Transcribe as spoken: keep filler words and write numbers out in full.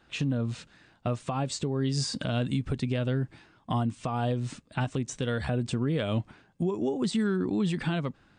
of of five stories uh, that you put together on five athletes that are headed to Rio. What, what was your what was your kind of a